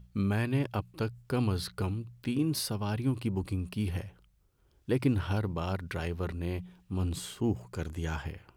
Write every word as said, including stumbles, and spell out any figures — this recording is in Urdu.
میں نے اب تک کم از کم تین سواریوں کی بکنگ کی ہے، لیکن ہر بار ڈرائیور نے منسوخ کر دیا ہے۔